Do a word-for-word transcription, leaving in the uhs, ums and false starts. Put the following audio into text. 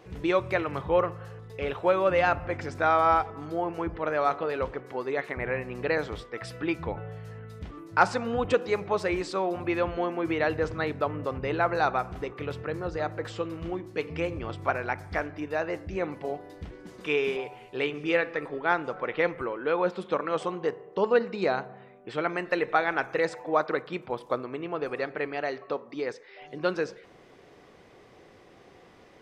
vio que a lo mejor el juego de Apex estaba muy muy por debajo de lo que podría generar en ingresos. Te explico. Hace mucho tiempo se hizo un video muy muy viral de Snipedom donde él hablaba de que los premios de Apex son muy pequeños para la cantidad de tiempo que le invierten jugando. Por ejemplo, luego estos torneos son de todo el día y solamente le pagan a tres, cuatro equipos, cuando mínimo deberían premiar al top diez. Entonces,